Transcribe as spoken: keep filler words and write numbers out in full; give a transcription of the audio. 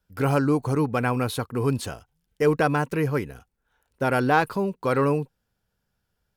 ग्रहलोकहरू बनाउन सक्नुहुन्छ, एउटा मात्रै होइन, तर लाखौँ, करोडौँ